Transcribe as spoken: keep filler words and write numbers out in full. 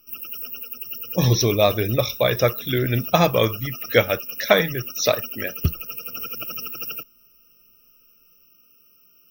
Ursula will noch weiter klönen, aber Wiebke hat keine Zeit mehr.